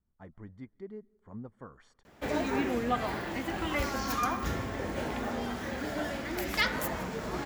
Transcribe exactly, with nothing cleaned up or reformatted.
I predicted it from the first. 저기 위로 올라가. 에스컬레이터 타자.